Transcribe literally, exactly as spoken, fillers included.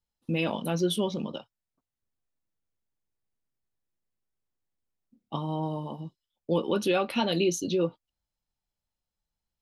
没有，那是说什么的？哦，我我主要看的历史就